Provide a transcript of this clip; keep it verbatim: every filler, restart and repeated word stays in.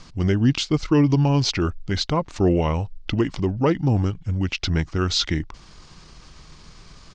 When they reached the throat of the monster, they stopped for a while to wait for the right moment in which to make their escape.